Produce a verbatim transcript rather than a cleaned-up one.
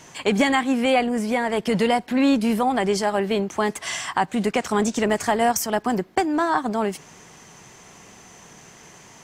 Et bien arrivé, elle nous vient avec de la pluie, du vent. On a déjà relevé une pointe à plus de quatre-vingt-dix kilomètres à l'heure sur la pointe de Penmar dans le